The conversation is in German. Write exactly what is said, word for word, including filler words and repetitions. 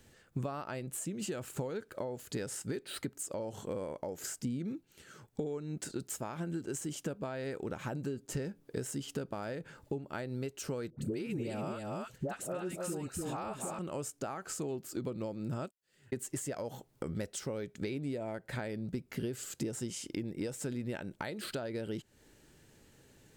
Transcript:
war ein ziemlicher Erfolg auf der Switch, gibt es auch äh, auf Steam, und zwar handelt es sich dabei, oder handelte es sich dabei um ein Metroidvania, das allerdings ein paar Sachen aus Dark Souls übernommen hat. Jetzt ist ja auch Metroidvania kein Begriff, der sich in erster Linie an Einsteiger richtet.